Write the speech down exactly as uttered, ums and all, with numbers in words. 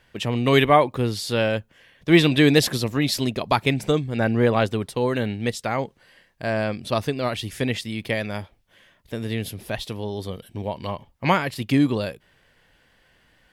which I'm annoyed about because uh, the reason I'm doing this is because I've recently got back into them and then realised they were touring and missed out. Um, so I think they're actually finished the U K and they're, I think they're doing some festivals and, and whatnot. I might actually Google it.